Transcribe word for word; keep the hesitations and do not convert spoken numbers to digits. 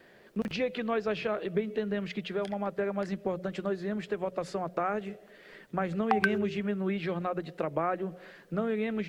No dia que nós achar, bem entendemos que tiver uma matéria mais importante, nós iremos ter votação à tarde, mas não iremos diminuir jornada de trabalho, não iremos